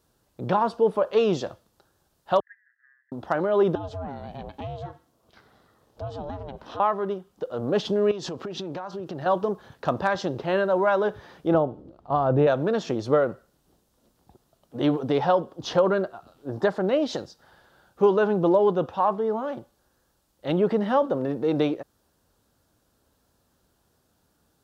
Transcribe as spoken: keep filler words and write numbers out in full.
Gospel for Asia, helping primarily those who are in Asia, those who live in poverty, the missionaries who are preaching the gospel, you can help them. Compassion Canada, where I live, you know, uh, they have ministries where they, they help children in different nations who are living below the poverty line. And you can help them. They, they,